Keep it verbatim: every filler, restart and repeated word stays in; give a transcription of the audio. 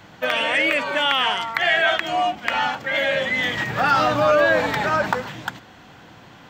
Ahí está. Que lo cumpla feliz. ¡Vamos!